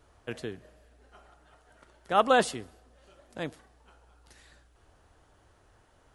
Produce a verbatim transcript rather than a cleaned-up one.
attitude. God bless you. Thank you.